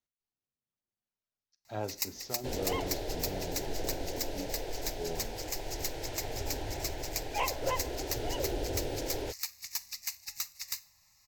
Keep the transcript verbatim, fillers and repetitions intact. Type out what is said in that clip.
As the sun rose, the moon began to keep score.